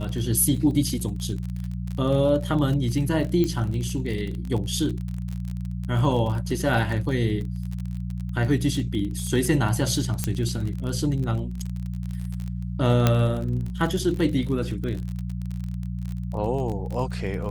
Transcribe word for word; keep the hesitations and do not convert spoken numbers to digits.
呃，就是西部第七种子，而他们已经在第一场已经输给勇士，然后接下来还会还会继续比，谁先拿下四场谁就胜利。而森林狼，呃，他就是被低估的球队。哦 ，OK，OK。